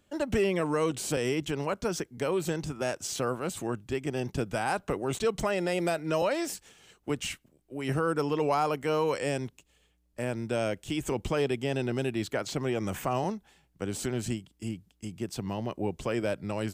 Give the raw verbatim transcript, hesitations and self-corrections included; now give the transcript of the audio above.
into being a road sage, and what does it goes into that service? We're digging into that, but we're still playing Name That Noise, which we heard a little while ago, and and uh, Keith will play it again in a minute. He's got somebody on the phone, but as soon as he he, he gets a moment, we'll play that noise.